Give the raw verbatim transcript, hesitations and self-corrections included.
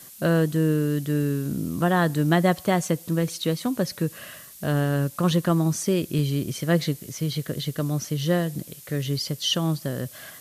euh, de, de, voilà, de m'adapter à cette nouvelle situation parce que euh, quand j'ai commencé, et j'ai, c'est vrai que j'ai, j'ai, j'ai commencé jeune et que j'ai eu cette chance de,